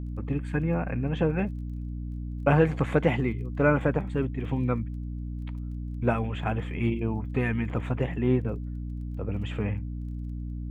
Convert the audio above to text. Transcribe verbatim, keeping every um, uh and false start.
قلت لك ثانيه ان انا شغال. راح قالت لي طب فاتح ليه؟ قلت لها انا فاتح وسايب التليفون جنبي. لا ومش عارف ايه وبتعمل، طب فاتح ليه؟ طب طب انا مش فاهم.